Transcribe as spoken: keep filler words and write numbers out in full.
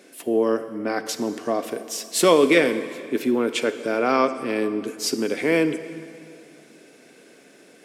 for maximum profits. So again, if you want to check that out and submit a hand,